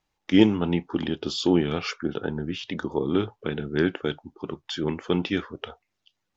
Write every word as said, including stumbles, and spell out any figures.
Genmanipuliertes Soja spielt eine wichtige Rolle bei der weltweiten Produktion von Tierfutter.